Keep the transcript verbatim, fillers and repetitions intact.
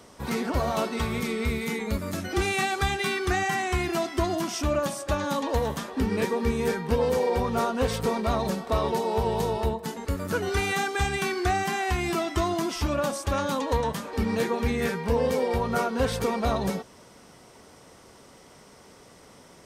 Ti hladi, nije meni Mejro dušu rastalo, nego mi je bona nešto naumpalo. Nije meni Mejro dušu rastalo, nego mi je bona nešto naumpalo.